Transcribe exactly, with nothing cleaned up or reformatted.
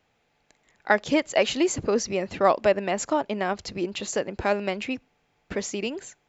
Are kids actually supposed to be enthralled by the mascot enough to be interested in parliamentary proceedings